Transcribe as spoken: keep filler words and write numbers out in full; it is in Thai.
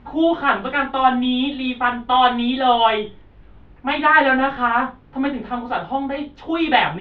คู่ขันประกันตอนนี้รีฟันตอนนี้เลยไม่ได้แล้วนะคะทำไมถึงทำความสะอาดห้องได้ช่วยแบบนี้